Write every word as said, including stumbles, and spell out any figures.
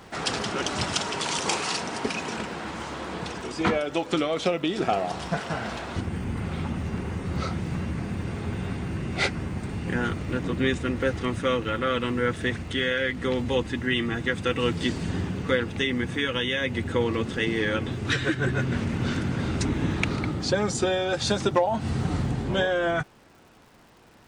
Vi ser doktor Löv köra bil här då. Ja, det är åtminstone bättre än förra lördagen då jag fick eh, gå bort till DreamHack efter att ha druckit själv i med fyra jägerkola och tre öl. känns, eh, känns det bra med